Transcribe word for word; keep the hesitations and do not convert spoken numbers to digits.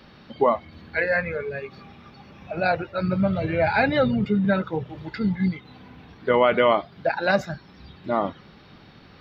kuwa ƙarya ne wallahi Allah duk dan zaman Najeriya ai ne yanzu mutum biyar ka mutum biyu ne dawa dawa da Alasan na'am